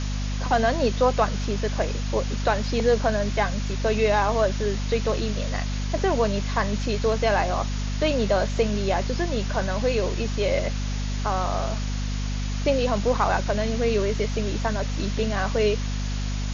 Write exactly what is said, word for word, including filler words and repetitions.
可能你做短期是可以，我短期是可能讲几个月啊，或者是最多一年啊。但是如果你长期做下来哦，对你的心理啊，就是你可能会有一些呃心理很不好啊，可能你会有一些心理上的疾病啊，会